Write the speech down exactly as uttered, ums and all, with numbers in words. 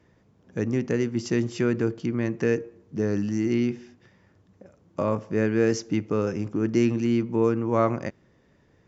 a new television show documented the live of various people including Lee Boon Wang